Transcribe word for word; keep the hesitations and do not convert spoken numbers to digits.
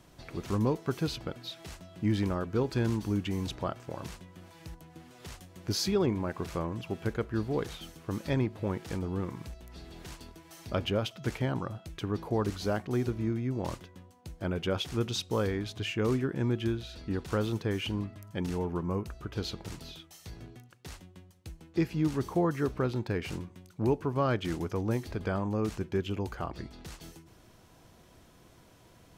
with remote participants using our built-in BlueJeans platform. The ceiling microphones will pick up your voice from any point in the room. Adjust the camera to record exactly the view you want, and adjust the displays to show your images, your presentation, and your remote participants. If you record your presentation, we'll provide you with a link to download the digital copy.